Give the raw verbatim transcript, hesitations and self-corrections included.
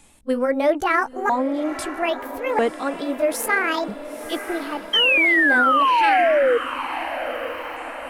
We were no doubt longing to break through it on either side, if we had only known how.